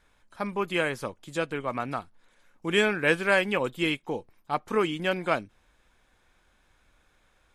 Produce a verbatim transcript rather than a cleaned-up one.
캄보디아에서 기자들과 만나 우리는 레드라인이 어디에 있고 앞으로 이 년간